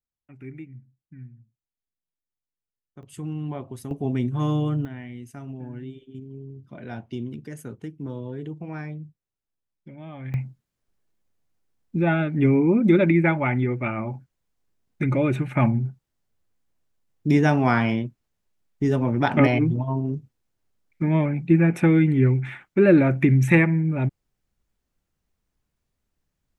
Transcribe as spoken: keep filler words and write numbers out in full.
Mang tới mình. Ừ. Tập trung vào cuộc sống của mình hơn này, xong Ừ. rồi đi gọi là tìm những cái sở thích mới đúng không anh? Đúng rồi, ra nhớ nhớ là đi ra ngoài nhiều vào, đừng có ở trong phòng. Đi ra ngoài, đi ra ngoài với bạn bè Ừ, đúng không? đúng rồi, đi ra chơi nhiều, với lại là tìm xem là